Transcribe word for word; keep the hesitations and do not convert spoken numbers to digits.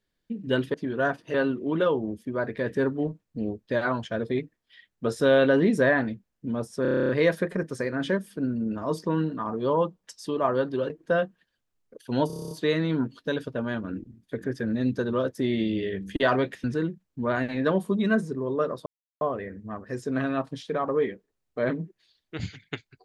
ده الفاتي رايح في الحلقة الأولى، وفي بعد كده تربو وبتاع ومش عارف إيه. بس آه، لذيذة يعني. بس آه، هي فكرة التسعير. أنا شايف إن أصلا عربيات سوق العربيات دلوقتي في مصر يعني مختلفة تماما. فكرة إن أنت دلوقتي في عربية تنزل، يعني ده المفروض ينزل والله الأسعار، يعني ما بحس إن إحنا نعرف نشتري عربية. فاهم؟